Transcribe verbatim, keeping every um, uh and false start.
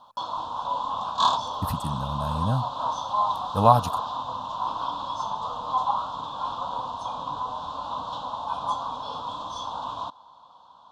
If you didn't know, now you know. Illogical.